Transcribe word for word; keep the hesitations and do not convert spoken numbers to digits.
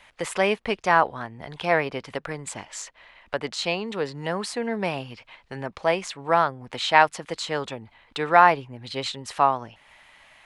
The slave picked out one and carried it to the princess, but the change was no sooner made than the place rung with the shouts of the children, deriding the magician's folly.